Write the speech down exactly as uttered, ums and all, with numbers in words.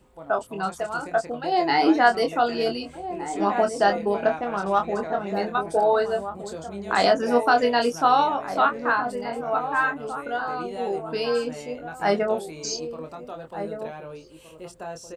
para o final de semana para comer, né? E já deixo ali ele uma quantidade boa para semana. O arroz também, mesma coisa. Aí às vezes vou fazendo ali só, só a carne, né? Só a carne, o frango, o peixe. Aí já vou...